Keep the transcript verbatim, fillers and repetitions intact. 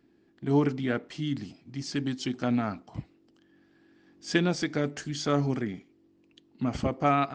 le hore diaphili di sebetswe ka nako. Sena se ka thusa hore mafapha